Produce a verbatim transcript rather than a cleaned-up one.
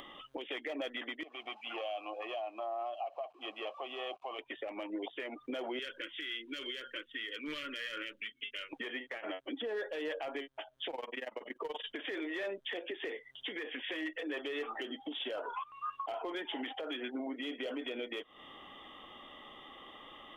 we say Ghana di bibi bibi no e ya na akwa ye di akoye politics amanyo sem na we ya kan see na we ya kan see enu na ya na bibi ye di Ghana nje e ade so dia because specifically yen check say students say and they be beneficial according to Mister Denuudi the media no dey